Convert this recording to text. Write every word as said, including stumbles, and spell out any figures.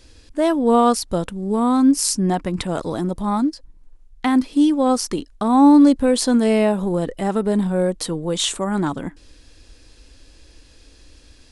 There was but one snapping turtle in the pond, and he was the only person there who had ever been heard to wish for another.